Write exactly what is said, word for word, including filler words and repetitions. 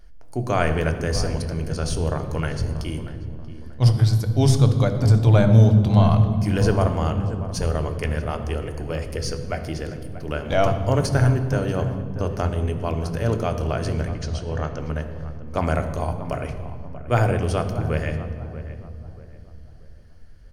Kukaan ei vielä tee semmoista, mikä saisi suoraan koneeseen kiinni. Uskotko, että se tulee muuttumaan? Kyllä se varmaan seuraavan generaation niin vehkeessä väkiselläkin tulee. Joo. Mutta onneksi tähän nyt on jo tota, niin, niin valmista. Elgaatolla esimerkiksi on suoraan tämmöinen kamerakaappari. Vähän reilu satkuvehe.